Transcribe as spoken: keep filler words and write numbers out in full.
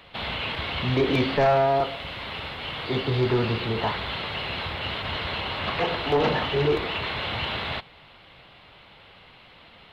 diisak itu hidup di kita. Mau tak pilih